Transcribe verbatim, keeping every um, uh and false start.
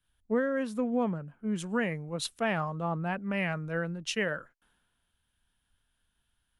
Where is the woman whose ring was found on that man there in the chair?